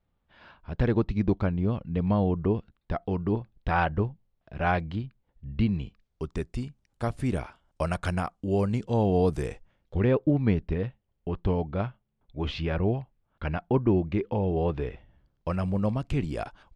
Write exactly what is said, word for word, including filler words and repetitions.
Hatarĩ gũtigithũkanio nĩ maũndũ ta ũndũ ta andũ, rangi, ndini, ũteti, kabira, ona kana woni o wothe, kũrĩa umĩte, ũtonga, gũciarwo, kana ũndũ ũngĩ o wothe. Ona mũno makĩria,